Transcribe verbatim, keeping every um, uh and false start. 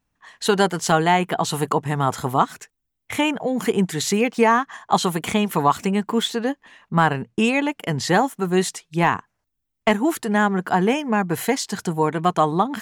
zodat het zou lijken alsof ik op hem had gewacht. Geen ongeïnteresseerd ja, alsof ik geen verwachtingen koesterde, maar een eerlijk en zelfbewust ja. Er hoefde namelijk alleen maar bevestigd te worden wat al lang